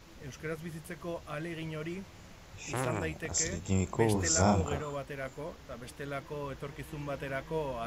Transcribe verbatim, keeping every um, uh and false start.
euskaraz bizitzeko ahalegin hori izan daiteke bestelako gero baterako, eta bestelako etorkizun baterako